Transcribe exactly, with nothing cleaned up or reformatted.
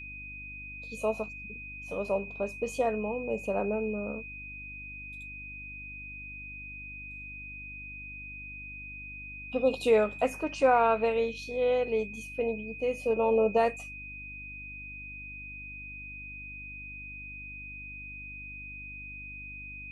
qui sont sortis. Ils se ressemblent pas spécialement, mais c'est la même. euh, Préfecture. Est-ce que tu as vérifié les disponibilités selon nos dates?